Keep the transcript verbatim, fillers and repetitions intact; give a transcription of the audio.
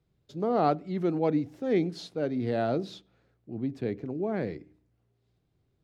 not, even what he thinks that he has will be taken away.